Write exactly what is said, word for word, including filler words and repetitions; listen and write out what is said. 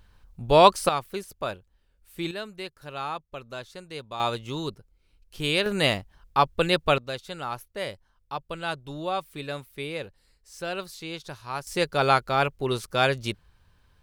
Box office पर film दे खराब प्रदर्शन दे बावजूद, खेर नै अपने प्रदर्शन आस्तै अपना दूआ फिल्मफेयर सर्वश्रेष्ठ हास्य कलाकार पुरस्कार जित्तेआ।